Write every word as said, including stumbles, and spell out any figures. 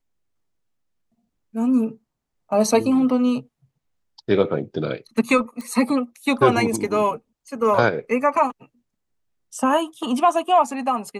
何あれ、最近本当に、映画館行ってない。ちょっと記憶、最近記憶はないんですけど、ちょっとはい。映画館、最近、一番最近は忘れたんですけ